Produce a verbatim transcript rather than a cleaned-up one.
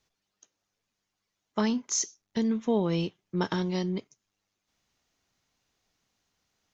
Faint yn fwy mae angen